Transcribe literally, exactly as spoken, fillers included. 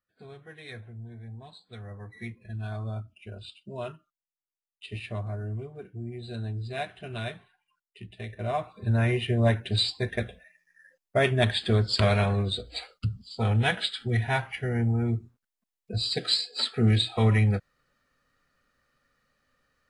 Deliberately, I've been removing most of the rubber feet and now left just one. To show how to remove it, we use an X-Acto knife to take it off, and I usually like to stick it right next to it so I don't lose it. So next we have to remove the six screws holding the